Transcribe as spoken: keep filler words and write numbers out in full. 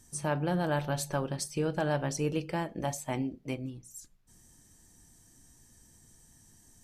Responsable de la restauració de la basílica de Saint-Denis.